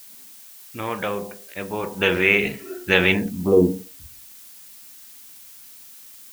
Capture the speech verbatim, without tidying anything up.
No doubt about the way the wind blew.